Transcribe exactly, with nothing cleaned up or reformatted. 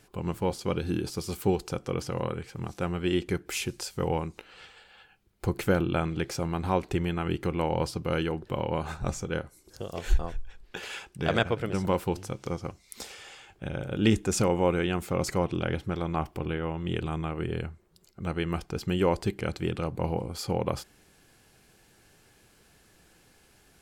Men för oss var det hus och så fortsätter det så liksom, att ja, men vi gick upp tjugotvå på kvällen liksom en halvtimme innan vi gick och la oss och började jobba och alltså det, ja, ja. det jag är med på premissen. De bara fortsätter så. Eh, lite så var det att jämföra skadeläget mellan Napoli och Milan när vi, när vi möttes, men jag tycker att vi drabbar oss hårdast.